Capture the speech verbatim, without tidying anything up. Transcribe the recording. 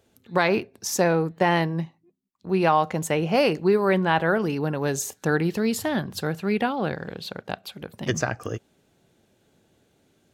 right? So then we all can say, hey, we were in that early when it was thirty-three cents or three dollars or that sort of thing. Exactly.